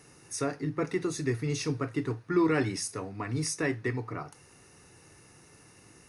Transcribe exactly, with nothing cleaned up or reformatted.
Il partito si definisce un partito pluralista, umanista e democratico.